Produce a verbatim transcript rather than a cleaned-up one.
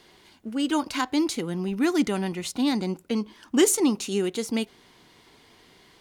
we don't tap into and we really don't understand. And, and listening to you, it just makes